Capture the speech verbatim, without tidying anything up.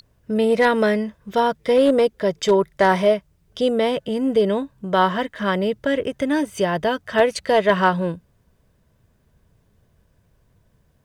मेरा मन वाकई में कचोटता है कि मैं इन दिनों बाहर खाने पर इतना ज्यादा खर्च कर रहा हूँ।